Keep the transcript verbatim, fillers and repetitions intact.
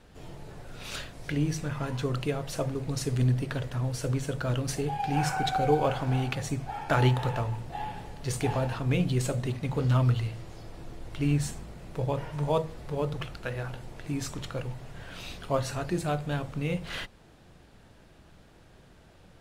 Please मैं हाथ जोड़ के आप सब लोगों से विनती करता हूँ, सभी सरकारों से, प्लीज़ कुछ करो और हमें एक ऐसी तारीख बताओ जिसके बाद हमें ये सब देखने को ना मिले। प्लीज़, बहुत बहुत बहुत दुख लगता है यार, प्लीज़ कुछ करो। और साथ ही साथ मैं अपने